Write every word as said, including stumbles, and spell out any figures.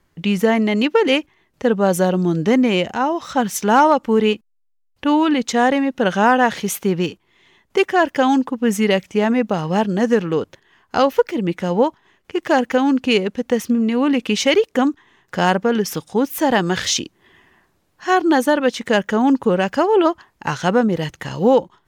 ډیزاین نه نیولې تر بازار موندنې او خرڅلاوه پورې ټولې چارې مې پر غاړه اخیستې وې. د کارکوونکو په ځیرکتیا مې باور نه درلود او فکر مې کاوه که کارکوونکي په تصمیم نیولو کې شریک کم کار به له سقوط سره مخ شي. هر نظر به چې کارکوونکو راکولو هغه به مې رد کاوه